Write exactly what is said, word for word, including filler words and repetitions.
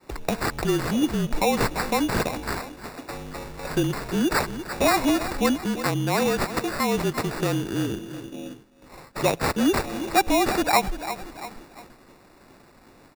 exklusiven Post-Content. Fünftens, er hilft Kunden ein neues Zuhause zu finden. Sechstens, er postet auf